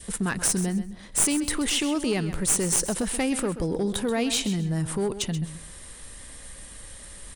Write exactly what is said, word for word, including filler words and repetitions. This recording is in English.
of Maximin seemed to assure the empresses of a favourable alteration in their fortune.